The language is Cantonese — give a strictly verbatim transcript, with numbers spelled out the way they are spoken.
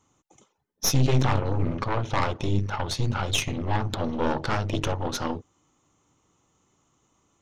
司機大佬唔該快啲，頭先喺荃灣銅鑼街跌咗部手